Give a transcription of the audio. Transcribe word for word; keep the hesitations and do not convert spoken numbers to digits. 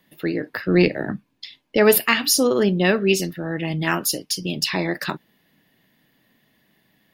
for your career. There was absolutely no reason for her to announce it to the entire company.